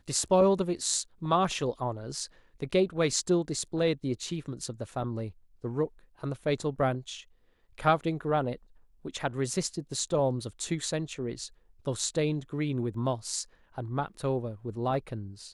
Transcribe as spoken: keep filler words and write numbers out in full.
Despoiled of its martial honours, the gateway still displayed the achievements of the family, the rook and the fatal branch, carved in granite, which had resisted the storms of two centuries, though stained green with moss and mapped over with lichens.